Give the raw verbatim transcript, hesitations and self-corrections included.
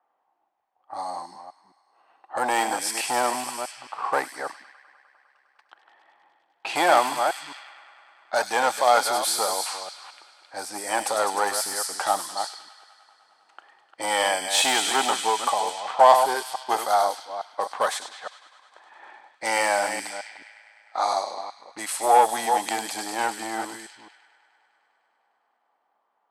Um, her name is Kim Crater. Kim identifies herself as the anti-racist economist. And she has written a book called Profit Without Oppression. And uh, before we even get into the interview,